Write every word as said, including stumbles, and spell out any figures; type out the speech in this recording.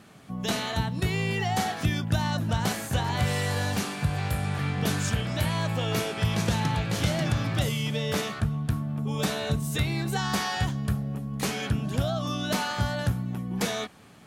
that I needed you by my side, but you'll never be back here, baby. When it seems I